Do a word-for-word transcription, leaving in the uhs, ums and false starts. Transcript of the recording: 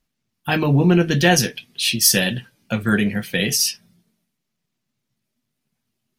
"I'm a woman of the desert," she said, averting her face.